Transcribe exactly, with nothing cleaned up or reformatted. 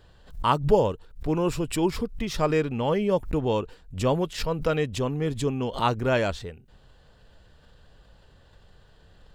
আকবর পনেরোশো চৌষট্টি সালের নয়ই অক্টোবর যমজ সন্তানের জন্মের জন্য আগ্রায় আসেন।